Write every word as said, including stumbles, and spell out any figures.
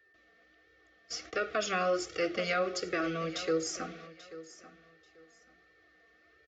Всегда пожалуйста, это я у тебя научился.